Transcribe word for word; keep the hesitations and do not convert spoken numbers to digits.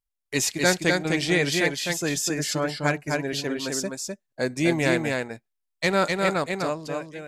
eskiden, eskiden teknolojiye erişen kişi sayısıyla şu an herkesin erişebilmesi, e, diyeyim yani, yani en, en, en aptal, en aptal